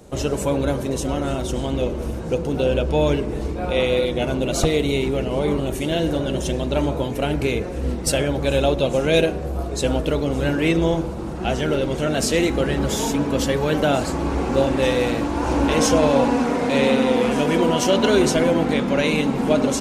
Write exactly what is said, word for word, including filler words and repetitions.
Nosotros fue un gran fin de semana sumando los puntos de la pole, eh, ganando la serie y bueno, hoy una final donde nos encontramos con Frank, que sabíamos que era el auto a correr, se mostró con un gran ritmo, ayer lo demostró en la serie corriendo cinco o seis vueltas donde eso eh, lo vimos nosotros y sabíamos que por ahí en cuatro